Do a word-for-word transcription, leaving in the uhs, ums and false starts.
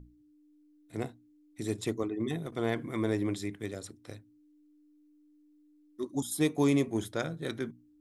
है ना? किसी अच्छे कॉलेज में अपना मैनेजमेंट सीट पे जा सकता है। तो उससे कोई नहीं पूछता, या तो